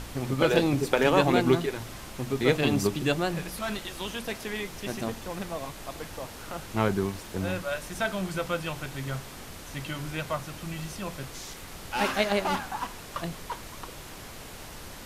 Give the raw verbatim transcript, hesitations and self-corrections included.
On peut pas faire une. C'est pas l'erreur, on est bloqué là. On peut pas faire une Spider-Man. Swan, ils ont juste activé l'électricité puis on est mort, hein. Rappelle-toi. Ah ouais, de ouf, c'était ouais, bah, c'est ça qu'on vous a pas dit en fait, les gars. C'est que vous allez repartir tout nus d'ici en fait. Aïe, aïe, aïe, aïe.